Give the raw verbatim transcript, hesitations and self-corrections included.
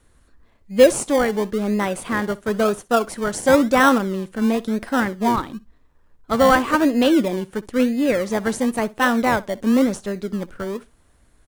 This story will be a nice handle for those folks who are so down on me for making currant wine, although I haven't made any for three years ever since I found out that the minister didn't approve.